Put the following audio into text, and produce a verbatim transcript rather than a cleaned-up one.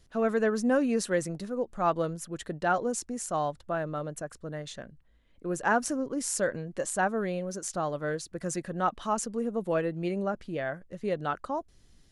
However, there was no use raising difficult problems which could doubtless be solved by a moment's explanation. It was absolutely certain that Savareen was at Stolliver's because he could not possibly have avoided meeting Lapierre if he had not called.